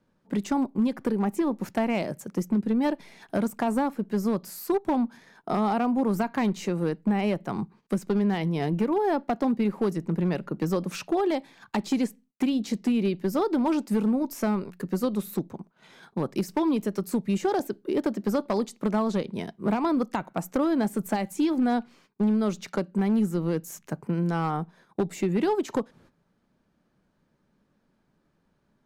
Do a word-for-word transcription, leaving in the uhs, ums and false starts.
Причем некоторые мотивы повторяются. То есть, например, рассказав эпизод с супом, Арамбуру заканчивает на этом воспоминания героя, потом переходит, например, к эпизоду в школе, а через три-четыре эпизода может вернуться к эпизоду с супом. Вот, и вспомнить этот суп еще раз, и этот эпизод получит продолжение. Роман вот так построен, ассоциативно, немножечко нанизывается так на общую веревочку.